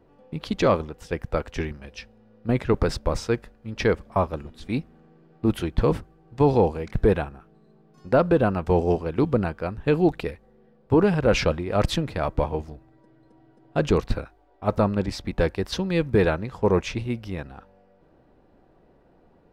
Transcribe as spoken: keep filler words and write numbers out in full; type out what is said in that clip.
Մի քիչ աղ լցրեք տաք ջրի մեջ, մեկ րոպե սպասեք, մինչև աղը լուծվի, լուծույթով ողողեք բերանը։ Դա բերանը ողողելու բնական հեղուկ է, որը հրաշալի արդյունք է ապահովում։ Հաջորդը՝ ատամների սպիտակեցում և բերանի խոռոչի հիգիենա։